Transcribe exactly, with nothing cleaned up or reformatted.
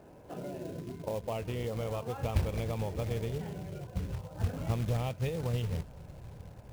और पार्टी हमें वापस काम करने का मौका दे रही है। हम जहाँ थे वहीं हैं।